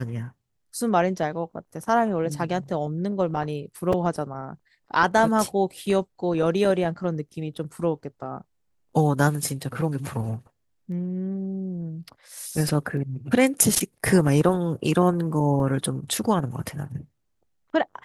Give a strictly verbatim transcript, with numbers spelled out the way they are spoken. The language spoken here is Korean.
아니야. 무슨 말인지 알 것 같아. 사람이 원래 음. 자기한테 없는 걸 많이 부러워하잖아. 그치. 아담하고 귀엽고 여리여리한 그런 느낌이 좀 부러웠겠다. 어, 나는 진짜 그런 게 부러워. 음, 그래서 그 프렌치 시크 막 이런 이런 거를 좀 추구하는 것 같아 나는. 그래,